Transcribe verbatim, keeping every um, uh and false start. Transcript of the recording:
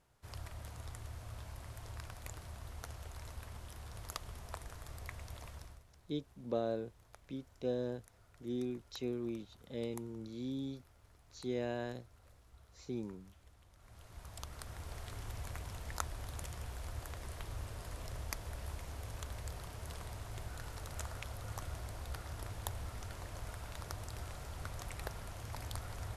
Iqbal, Peter Gilchrist and Yee Chia Hsing.